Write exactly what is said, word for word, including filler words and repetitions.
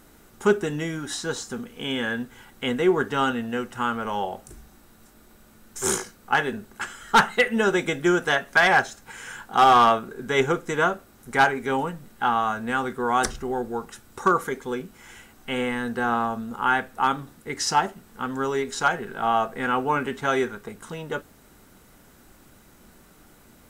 put the new system in, and they were done in no time at all. I didn't I didn't know they could do it that fast. Uh, they hooked it up, got it going. Uh, now the garage door works perfectly, and um, I, I'm excited. I'm really excited. Uh, and I wanted to tell you that they cleaned up